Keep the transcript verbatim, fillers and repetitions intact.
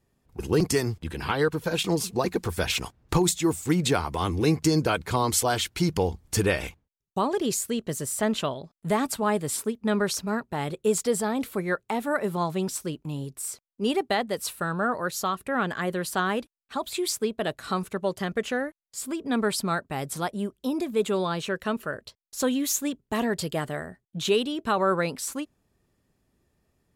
With LinkedIn, you can hire professionals like a professional. Post your free job on linkedin dot com slash people today. Quality sleep is essential. That's why the Sleep Number Smart Bed is designed for your ever-evolving sleep needs. Need a bed that's firmer or softer on either side? Helps you sleep at a comfortable temperature? Sleep Number Smart Beds let you individualize your comfort, so you sleep better together. J D Power ranks Sleep